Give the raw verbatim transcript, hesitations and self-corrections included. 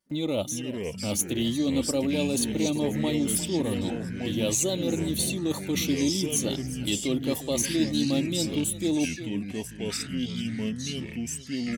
Не раз. Острие направлялось прямо в мою сторону. Я замер, не в силах пошевелиться, и только в последний момент успел Только в последний момент успел